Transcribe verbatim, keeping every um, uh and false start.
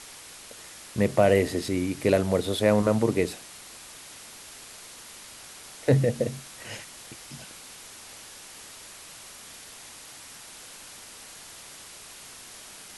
Me parece, sí, y que el almuerzo sea una hamburguesa.